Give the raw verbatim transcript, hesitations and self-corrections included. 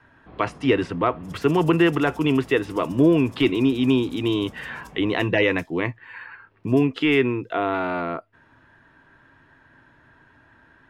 Pasti ada sebab. Semua benda berlaku ni mesti ada sebab. Mungkin ini ini ini ini andaian aku eh. Mungkin uh,